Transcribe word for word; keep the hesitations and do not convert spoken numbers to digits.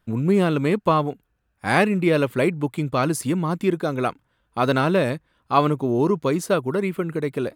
உண்மையாலுமே பாவம்! ஏர் இந்தியால ஃப்ளைட் புக்கிங் பாலிசிய மாத்திருக்காங்களாம், அதனால அவனுக்கு ஒரு பைசா கூட ரீஃபண்ட் கிடைக்கல.